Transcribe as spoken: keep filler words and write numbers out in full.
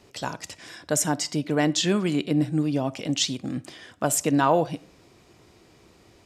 klagt. Das hat die Grand Jury in New York entschieden. Was genau